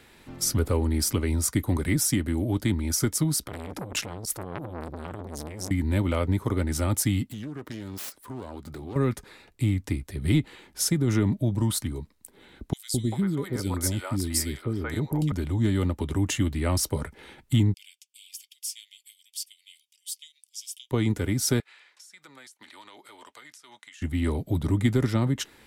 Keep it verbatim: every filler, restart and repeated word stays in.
Svetovni slovenski kongres je bil v tem mesecu sprejet v članstvo v Mednarodni zvezi nevladnih organizacij Europeans Throughout the World E T T V s sedežem v Bruslju. Povezuje organizacije z ki delujejo na področju diaspor in institucijami Evropske unije v Bruslju zastopa interese sedemnajst milijonov Evropejcev, ki živijo v drugi državi.